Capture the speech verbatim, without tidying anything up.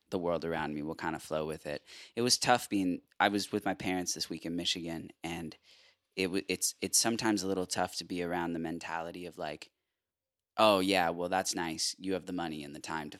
the world around me will kind of flow with it. It was tough being, I was with my parents this week in Michigan, and it w- it's it's sometimes a little tough to be around the mentality of like, oh yeah, well that's nice. You have the money and the time to